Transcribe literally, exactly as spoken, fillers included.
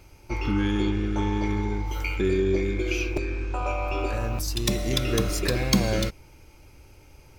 With fish and sea in the sky.